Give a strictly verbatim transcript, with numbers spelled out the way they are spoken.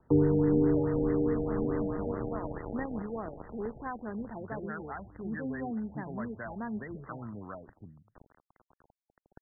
사 변이 발각 이후 중동 이란 이상이 발망했습니다.